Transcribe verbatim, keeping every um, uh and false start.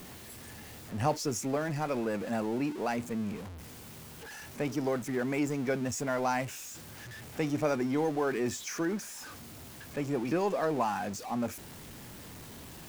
and helps us learn how to live an elite life in you. Thank you, Lord, for your amazing goodness in our life. Thank you, Father, that your word is truth. Thank you that we build our lives on the